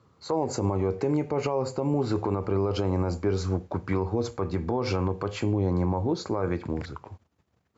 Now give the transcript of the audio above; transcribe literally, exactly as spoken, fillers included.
Солнце мое, ты мне, пожалуйста, музыку на приложение на Сберзвук купил. Господи Боже, но почему я не могу славить музыку?